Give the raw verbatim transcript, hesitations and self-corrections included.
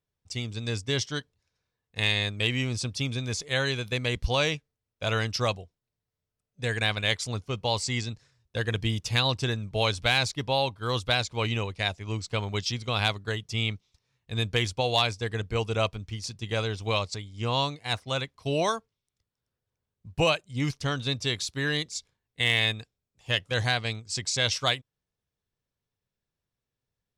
teams in this district and maybe even some teams in this area that they may play that are in trouble. They're going to have an excellent football season. They're going to be talented in boys basketball, girls basketball. You know what Kathy Luke's coming with. She's going to have a great team. And then baseball-wise, they're going to build it up and piece it together as well. It's a young, athletic core, but youth turns into experience, and heck, they're having success right now.